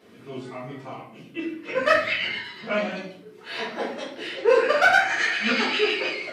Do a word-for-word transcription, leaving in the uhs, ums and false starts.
It goes on the top.